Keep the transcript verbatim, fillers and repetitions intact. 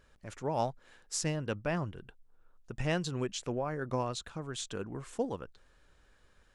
After all, sand abounded. The pans in which the wire gauze cover stood were full of it.